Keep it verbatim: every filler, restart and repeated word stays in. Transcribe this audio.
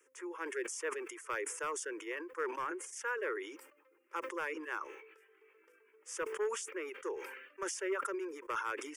two hundred seventy-five thousand yen per month salary? Apply now. Sa post na ito, masaya kaming ibahagi